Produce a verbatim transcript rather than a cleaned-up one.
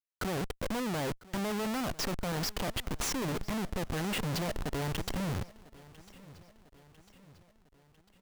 Great, but no mate, and they will not, so far as Ketch could see, any preparations yet for the entertainment.